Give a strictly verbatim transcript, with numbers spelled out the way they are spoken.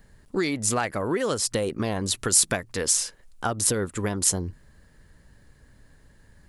Reads like a real estate man's prospectus, observed Remsen.